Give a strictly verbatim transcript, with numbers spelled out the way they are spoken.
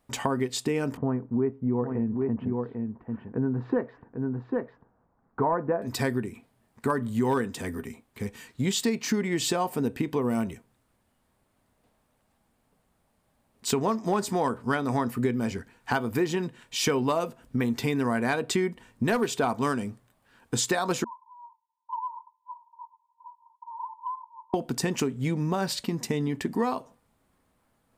target, stay on point with your intention. With your intention. And then the sixth, and then the sixth, guard that integrity. Guard your integrity. Okay, you stay true to yourself and the people around you. So one, once more, round the horn for good measure. Have a vision, show love, maintain the right attitude, never stop learning, establish full potential. You must continue to grow.